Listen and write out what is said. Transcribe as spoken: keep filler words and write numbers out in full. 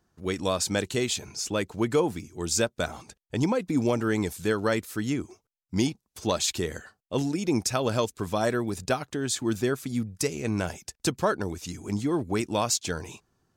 weight loss medications like Wegovy or Zepbound, and you might be wondering if they're right for you. Meet PlushCare, a leading telehealth provider with doctors who are there for you day and night to partner with you in your weight loss journey.